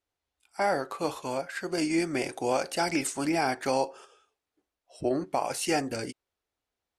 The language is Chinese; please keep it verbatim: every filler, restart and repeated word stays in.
埃尔克河是位于美国加利福尼亚州洪堡县的